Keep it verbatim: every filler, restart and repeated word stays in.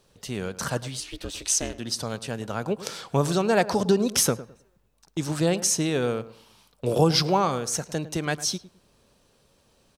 été euh, traduit suite au succès de l'Histoire naturelle des dragons. On va vous emmener à la cour d'Onyx et vous verrez que c'est, euh, on rejoint euh, certaines thématiques